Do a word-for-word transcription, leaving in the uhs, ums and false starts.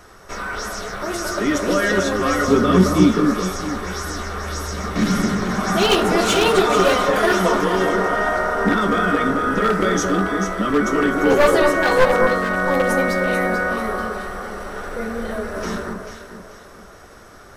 These players fire without eagles. Hey, you're changing again. Now batting, third baseman, number twenty-four. His last name is Aaron. Oh, his name's Aaron.